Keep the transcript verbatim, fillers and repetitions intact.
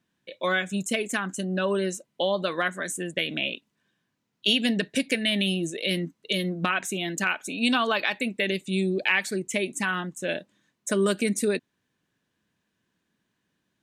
or if you take time to notice all the references they make, even the pickaninnies in, in Bopsy and Topsy, you know, like, I think that if you actually take time to, to look into it,